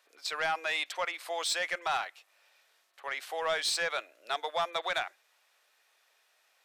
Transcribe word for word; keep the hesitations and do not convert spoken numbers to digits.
It's around the twenty-four second mark. twenty-four oh seven. Number one, the winner.